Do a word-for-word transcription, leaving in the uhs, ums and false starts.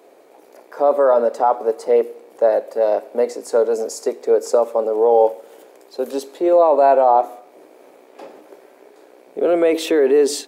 cover on the top of the tape that uh, makes it so it doesn't stick to itself on the roll. So just peel all that off. You want to make sure it is